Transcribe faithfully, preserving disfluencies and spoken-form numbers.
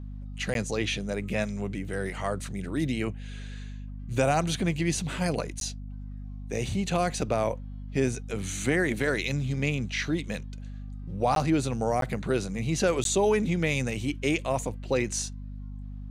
translation that, again, would be very hard for me to read to you, that I'm just going to give you some highlights. That he talks about his very, very inhumane treatment while he was in a Moroccan prison. And he said it was so inhumane that he ate off of plates